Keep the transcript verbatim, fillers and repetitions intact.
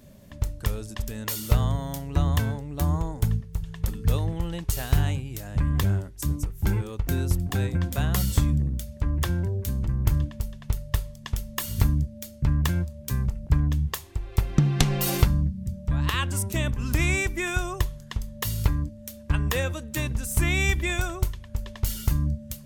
Cause it's been a long, long, long, a lonely time since I felt this way about you. Well, I just can't believe you. I never did deceive you.